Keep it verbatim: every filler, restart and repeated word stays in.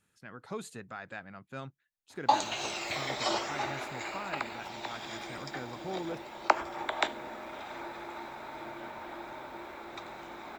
Network, hosted by Batman on Film. Just go to Batman Podcast Network. There's a whole list.